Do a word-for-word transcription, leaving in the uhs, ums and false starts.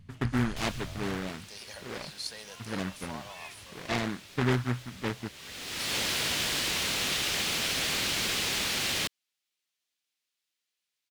being epic later on. They are yeah. to say that they're far off. Yeah. Um, so there's this, there's this.